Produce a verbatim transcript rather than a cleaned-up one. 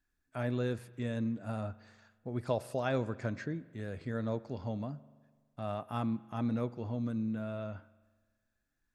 I live in uh, what we call flyover country uh, here in Oklahoma. Uh, I'm I'm an Oklahoman uh,